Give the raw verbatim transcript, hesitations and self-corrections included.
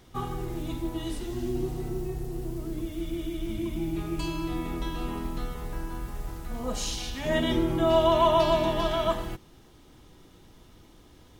Shenandoah.